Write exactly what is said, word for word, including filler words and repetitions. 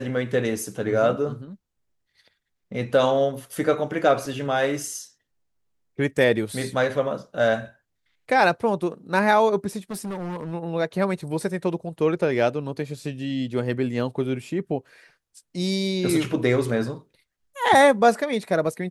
de meu interesse, tá Uhum, ligado? uhum. Então fica complicado, preciso de mais, me- Critérios. mais informação. É. Cara, pronto. Na real, eu preciso, tipo assim, num, num lugar que realmente você tem todo o controle, tá ligado? Não tem chance de, de uma rebelião, coisa do tipo. Eu sou E. tipo Deus mesmo. É, basicamente, cara, basicamente